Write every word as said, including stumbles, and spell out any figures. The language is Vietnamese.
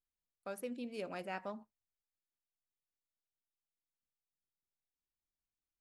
Có xem phim gì ở ngoài rạp không?